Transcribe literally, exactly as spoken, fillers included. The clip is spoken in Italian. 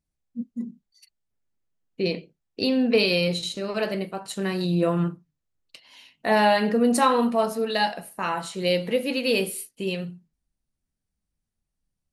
Sì, invece, ora te ne faccio una io. Eh, incominciamo un po' sul facile. Preferiresti